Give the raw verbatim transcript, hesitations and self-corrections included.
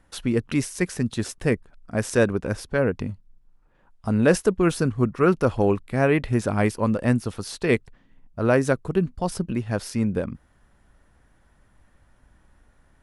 must be at least six inches thick, I said with asperity. Unless the person who drilled the hole carried his eyes on the ends of a stick, Eliza couldn't possibly have seen them.